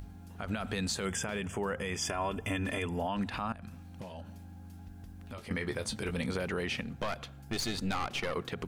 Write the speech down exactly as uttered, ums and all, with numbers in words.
I've not been so excited for a salad in a long time. Well, okay, maybe that's a bit of an exaggeration, but this is nacho, typical